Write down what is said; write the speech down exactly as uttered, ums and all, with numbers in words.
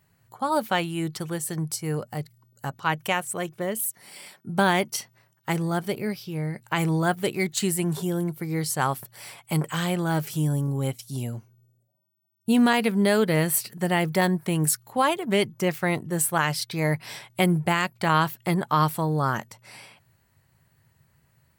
qualify you to listen to a, a podcast like this, but I love that you're here. I love that you're choosing healing for yourself, and I love healing with you. You might have noticed that I've done things quite a bit different this last year and backed off an awful lot.